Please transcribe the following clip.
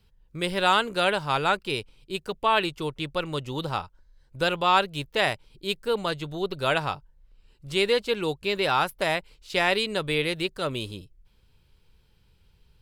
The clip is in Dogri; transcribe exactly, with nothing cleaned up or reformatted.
मेहरानगढ़, हालां-के इक प्हाड़ी चोटी पर मजूद हा, दरबार गित्तै इक मजबूत गढ़ हा, जेह्‌दे च लोकें दे आस्तै शैह्‌री नबेड़े दी कमी ही।